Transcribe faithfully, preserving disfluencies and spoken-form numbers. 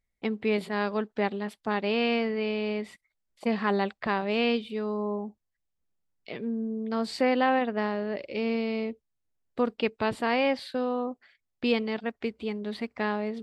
Empieza a golpear las paredes, se jala el cabello. Em, No sé la verdad eh, por qué pasa eso. Viene repitiéndose cada vez